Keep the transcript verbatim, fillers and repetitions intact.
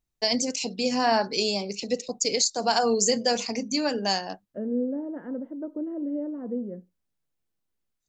ده انت بتحبيها بايه؟ يعني بتحبي تحطي قشطة بقى وزبدة والحاجات دي ولا؟ لا لا، انا بحب اكلها اللي هي العاديه.